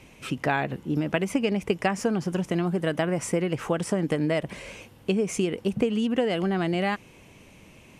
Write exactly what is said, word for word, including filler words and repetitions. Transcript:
Y me parece que en este caso nosotros tenemos que tratar de hacer el esfuerzo de entender. Es decir, este libro de alguna manera